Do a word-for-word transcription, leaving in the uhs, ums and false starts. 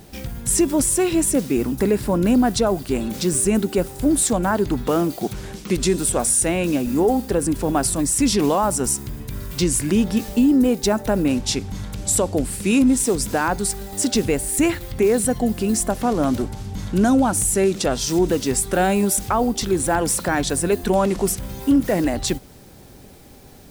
Se você receber um telefonema de alguém dizendo que é funcionário do banco, pedindo sua senha e outras informações sigilosas, desligue imediatamente. Só confirme seus dados se tiver certeza com quem está falando. Não aceite ajuda de estranhos ao utilizar os caixas eletrônicos, internet